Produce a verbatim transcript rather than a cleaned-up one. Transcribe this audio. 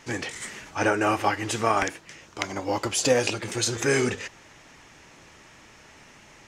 And I don't know if I can survive, but I'm gonna walk upstairs looking for some food.